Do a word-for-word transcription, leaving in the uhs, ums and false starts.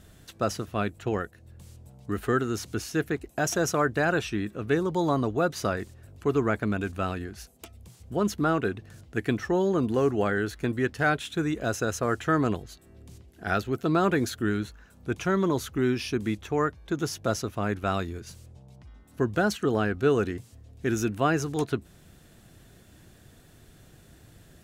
specified torque. Refer to the specific S S R datasheet available on the website for the recommended values. Once mounted, the control and load wires can be attached to the S S R terminals. As with the mounting screws, the terminal screws should be torqued to the specified values. For best reliability, it is advisable to